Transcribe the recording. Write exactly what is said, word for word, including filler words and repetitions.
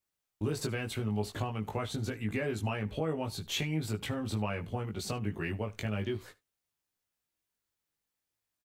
List of answering the most common questions that you get is, my employer wants to change the terms of my employment to some degree. What can I do?